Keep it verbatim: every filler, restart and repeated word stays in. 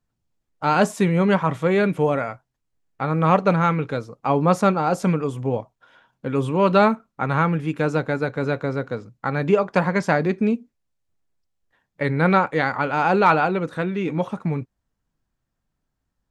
اقسم يومي حرفيا في ورقة. انا النهارده انا هعمل كذا، او مثلا اقسم الاسبوع. الاسبوع ده انا هعمل فيه كذا كذا كذا كذا كذا. انا دي اكتر حاجة ساعدتني ان انا يعني على الاقل على الاقل بتخلي مخك